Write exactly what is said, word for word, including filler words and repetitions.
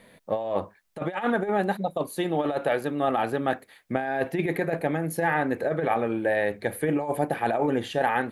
آه، طب يا عم بما إن إحنا خالصين ولا تعزمنا ولا أعزمك، ما تيجي كده كمان ساعة نتقابل على الكافيه اللي هو فتح على أول الشارع عندي.